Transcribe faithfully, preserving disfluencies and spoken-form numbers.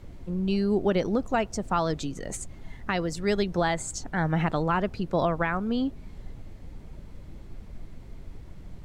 knew what it looked like to follow Jesus. I was really blessed. Um, I had a lot of people around me